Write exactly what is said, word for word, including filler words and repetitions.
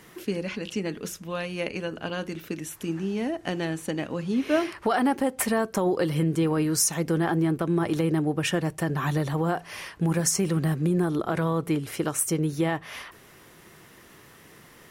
في رحلتنا الأسبوعية إلى الأراضي الفلسطينية. أنا سناء وهيبة وأنا بترا طوق الهندي، ويسعدنا أن ينضم إلينا مباشرة على الهواء مراسلنا من الأراضي الفلسطينية